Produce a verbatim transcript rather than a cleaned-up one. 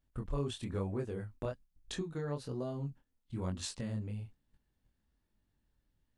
proposed to go with her, but two girls alone, you understand me.